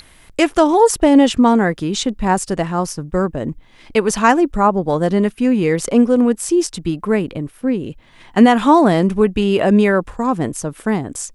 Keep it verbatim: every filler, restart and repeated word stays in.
If the whole Spanish monarchy should pass to the House of Bourbon, it was highly probable that in a few years England would cease to be great and free, and that Holland would be a mere province of France.